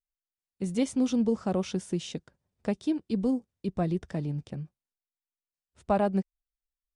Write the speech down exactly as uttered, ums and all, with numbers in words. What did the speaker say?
Здесь нужен был хороший сыщик, каким и был Ипполит Калинкин. В парадных